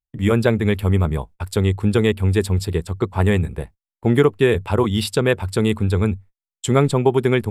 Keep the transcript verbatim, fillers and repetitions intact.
위원장 등을 겸임하며 박정희 군정의 경제정책에 적극 관여했는데 공교롭게 바로 이 시점에 박정희 군정은 중앙정보부 등을